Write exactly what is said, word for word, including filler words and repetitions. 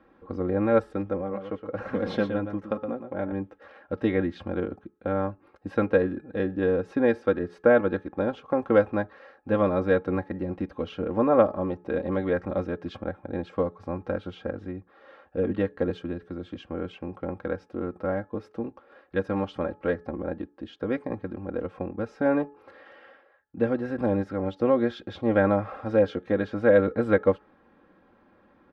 Az Aliennel, szerintem arra sokkal kevesebben tudhatnak, mármint a téged ismerők. Hiszen te egy, egy színész vagy, egy sztár vagy, akit nagyon sokan követnek, de van azért ennek egy ilyen titkos vonala, amit én meg véletlenül azért ismerek, mert én is foglalkozom társasházi ügyekkel, és ugye egy közös ismerősünkön keresztül találkoztunk, illetve most van egy projektemben együtt is tevékenykedünk, majd erről fogunk beszélni. De hogy ez egy nagyon izgalmas dolog, és, és nyilván az első kérdés az ezzel kapcsolatban,